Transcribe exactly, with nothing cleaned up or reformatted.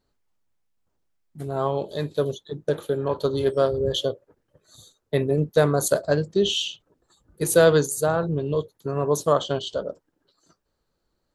انا هو انت مشكلتك في النقطة دي ايه بقى يا باشا؟ ان انت ما سألتش ايه سبب الزعل من نقطة ان انا بسهر عشان اشتغل.